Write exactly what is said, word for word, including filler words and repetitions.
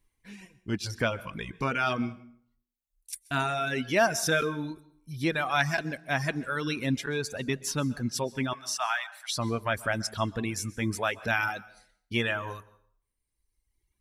which is kind of funny. But um, uh, yeah, so, you know, I had, an, I had an early interest. I did some consulting on the side for some of my friends' companies and things like that. You know,